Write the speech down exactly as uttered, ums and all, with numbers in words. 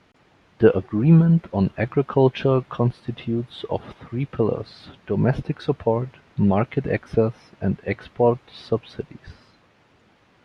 The Agreement on Agriculture constitutes of three pillars: domestic support, market access, and export subsidies.